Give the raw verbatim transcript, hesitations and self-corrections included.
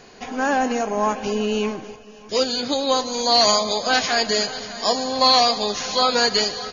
الرحمن الرحيم قل هو الله أحد الله الصمد